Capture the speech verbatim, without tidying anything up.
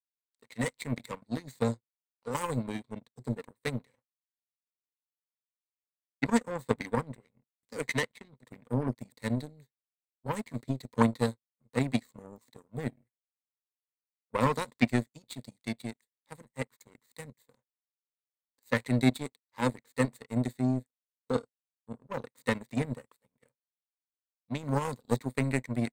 The connection becomes looser, allowing movement of the middle finger. You might also be wondering, is there a connection between all of these tendons? Why can Peter Pointer and Baby Small still move? Well, that's because each of these digits have an extra extensor. The second digit has extensor indices, but, well, extends the index finger. Meanwhile, the little finger can be